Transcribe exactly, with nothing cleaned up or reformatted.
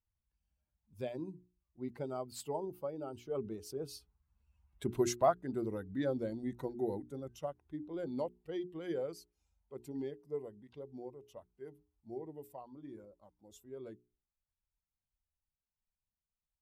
then we can have strong financial basis to push back into the rugby, and then we can go out and attract people in, not pay players, but to make the rugby club more attractive, more of a family atmosphere, like